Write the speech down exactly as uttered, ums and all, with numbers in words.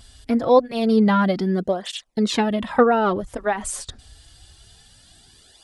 And old Nanny nodded in the bush and shouted hurrah with the rest.